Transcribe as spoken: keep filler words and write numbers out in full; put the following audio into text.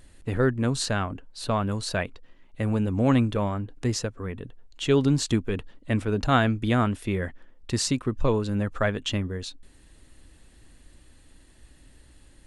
They heard no sound, saw no sight, and when the morning dawned, they separated, chilled and stupid, and for the time beyond fear, to seek repose in their private chambers.